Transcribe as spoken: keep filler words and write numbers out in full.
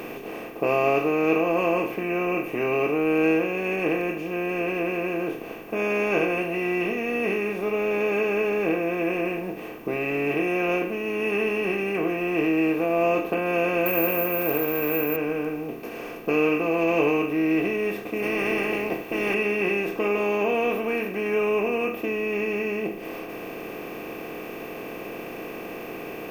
Father of future ages, and His reign will be without end. The Lord is King, He is clothed with beauty.